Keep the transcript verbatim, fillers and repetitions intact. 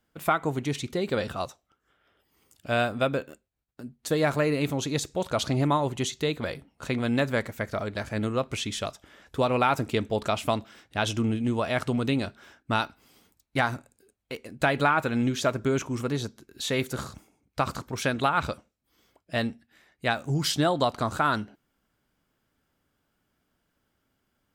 het vaak over Just Eat Takeaway gehad. Uh, we hebben twee jaar geleden, een van onze eerste podcasts ging helemaal over Just Eat Takeaway. Gingen we netwerkeffecten uitleggen en hoe dat precies zat. Toen hadden we later een keer een podcast van, ja, ze doen nu, nu wel erg domme dingen. Maar ja, een tijd later, en nu staat de beurskoers, wat is het, zeventig, tachtig procent lager. En ja, hoe snel dat kan gaan.